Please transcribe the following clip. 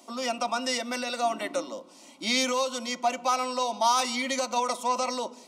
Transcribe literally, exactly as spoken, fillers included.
ఎంతమంది ఎమ్మెల్యేలుగా ఉండేటోళ్ళు. ఈరోజు నీ పరిపాలనలో మా ఈడిగ గౌడ సోదరులు